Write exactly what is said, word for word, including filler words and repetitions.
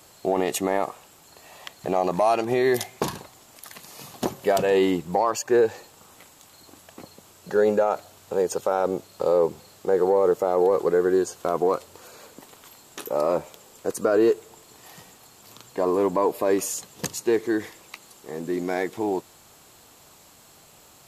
one inch mount. And on the bottom here, got a Barska green dot. I think it's a five uh, megawatt or five watt, whatever it is, five watt. Uh, that's about it. Got a little boat face sticker and the Magpul